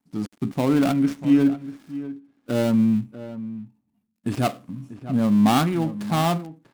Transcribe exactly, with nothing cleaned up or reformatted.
das Tutorial angespielt. Ähm, ich habe hab mir Mario Kart